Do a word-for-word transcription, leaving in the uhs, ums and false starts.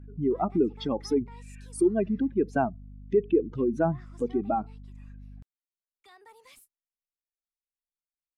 rất nhiều áp lực cho học sinh. Số ngày thi tốt nghiệp giảm, tiết kiệm thời gian và tiền bạc.